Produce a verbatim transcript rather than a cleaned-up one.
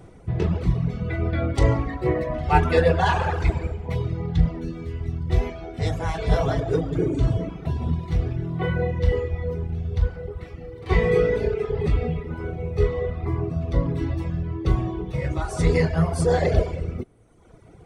What good am I if I tell it the truth? If I see it, don't say.